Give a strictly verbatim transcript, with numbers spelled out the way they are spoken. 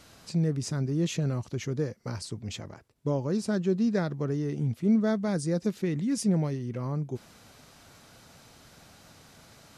نویسنده شناخته شده محسوب می شود. با آقای سجادی درباره این فیلم و وضعیت فعلی سینمای ایران گفت.